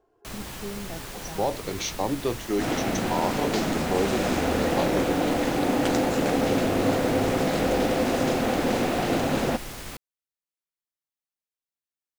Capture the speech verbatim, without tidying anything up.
Das Wort entstammt der türkischen Sprache und bedeutet